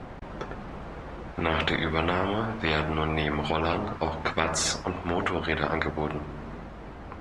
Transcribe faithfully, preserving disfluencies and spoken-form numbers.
Nach der Übernahme werden nun neben Rollern auch Quads und Motorräder angeboten.